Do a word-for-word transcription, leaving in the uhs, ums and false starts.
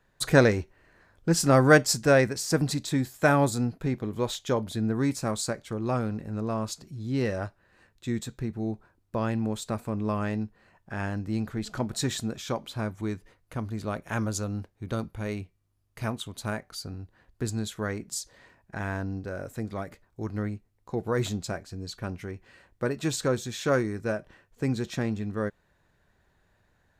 Kelly, listen, I read today that seventy-two thousand people have lost jobs in the retail sector alone in the last year due to people buying more stuff online and the increased competition that shops have with companies like Amazon, who don't pay council tax and business rates and uh, things like ordinary corporation tax in this country. But it just goes to show you that things are changing very